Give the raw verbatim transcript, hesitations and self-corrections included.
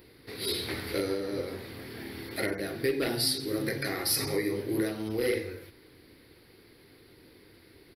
uh, rada bebas, urang teh ka sahoyong urang we.